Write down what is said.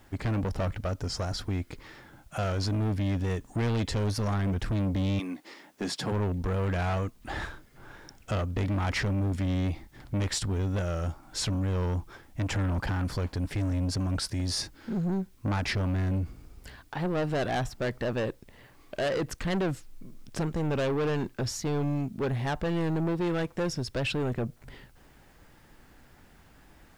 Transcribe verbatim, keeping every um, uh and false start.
we kind of both talked about this last week, uh, is a movie that really toes the line between being this total broed out, uh, big macho movie mixed with uh, some real internal conflict and feelings amongst these mm-hmm. macho men. I love that aspect of it. Uh, it's kind of something that I wouldn't assume would happen in a movie like this, especially like a